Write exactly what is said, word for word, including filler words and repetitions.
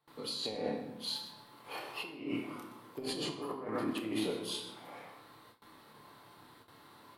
of sins. He, this is referring to Jesus,